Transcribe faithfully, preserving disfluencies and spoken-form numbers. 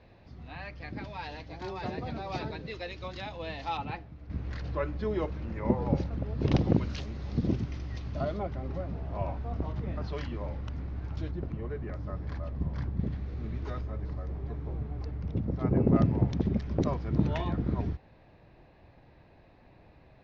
来，徛较歪，来，徛较歪，来，徛较歪，观众甲你讲啥话，吼，来。泉州有皮哦，吼，我们重组。来嘛，赶快。哦。啊，所以吼，这只皮咧掠三点六吼，因为你知影三点六足多，三点六吼，造成海洋靠。